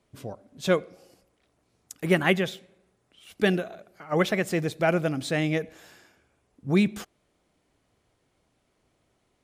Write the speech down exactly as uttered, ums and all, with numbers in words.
for. So, again, I just spend, I wish I could say this better than I'm saying it. We